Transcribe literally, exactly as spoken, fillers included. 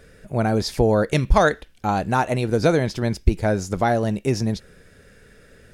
when I was four, in part, uh, not any of those other instruments, because the violin is an instrument